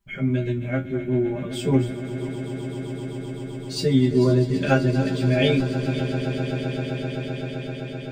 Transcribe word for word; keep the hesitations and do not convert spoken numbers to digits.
محمدا عبده ورسوله سيد ولد آدم أجمعين.